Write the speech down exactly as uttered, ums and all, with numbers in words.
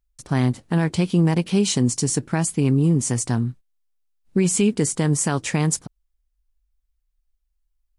transplant and are taking medications to suppress the immune system. Received a stem cell transplant.